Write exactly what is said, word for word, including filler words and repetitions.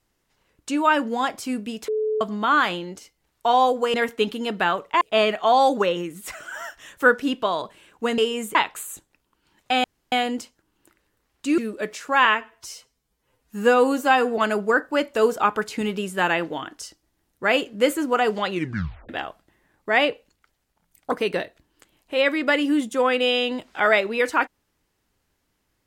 Do I want to be t- of mind always they're thinking about X, and always for people when they say X? And, and do you attract those I want to work with, those opportunities that I want, right? This is what I want you to be about, right? Okay, good. Hey, everybody who's joining. All right, we are talking